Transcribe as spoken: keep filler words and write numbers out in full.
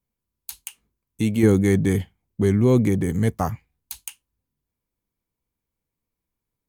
igi ọ̀gẹ̀dẹ̀ pẹ̀lú ọ̀gẹ̀dẹ̀ mẹ́ta.